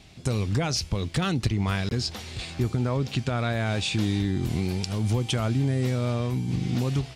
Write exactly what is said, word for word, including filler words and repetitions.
gospel, country mai ales. Eu când aud chitara aia și vocea Alinei, mă duc